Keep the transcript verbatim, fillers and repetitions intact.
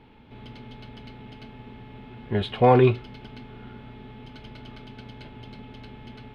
Here's twenty.